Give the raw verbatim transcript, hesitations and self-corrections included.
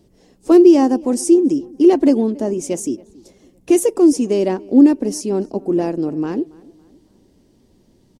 Fue enviada por Cindy y la pregunta dice así: ¿qué se considera una presión ocular normal?